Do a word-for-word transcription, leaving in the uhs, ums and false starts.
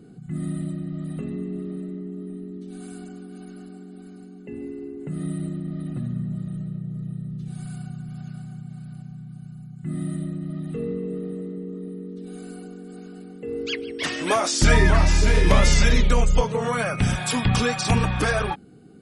My city, my city, my city don't fuck around. Two clicks on the battle.